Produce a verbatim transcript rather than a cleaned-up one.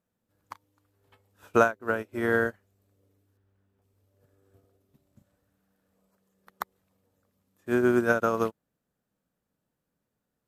flag right here. To that other